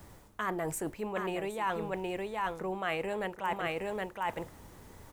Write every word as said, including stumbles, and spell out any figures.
อ่านหนังสือพิมพ์วันนี้หรือยังพิมพ์วันนี้หรือยังรู้ไหมเรื่องนั้นกลายไหมเรื่องนั้นกลายเป็น